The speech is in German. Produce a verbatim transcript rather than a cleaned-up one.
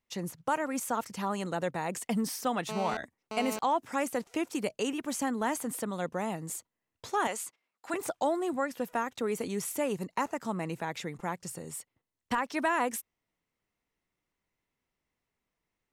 buttery soft Italian leather bags, and so much more. And is all priced at fifty to eighty percent less than similar brands. Plus, Quince only works with factories that use safe and ethical manufacturing practices. Pack your bags